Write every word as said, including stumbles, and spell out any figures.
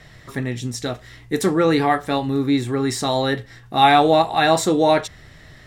orphanage and stuff. It's a really heartfelt movie. It's really solid. I I also watched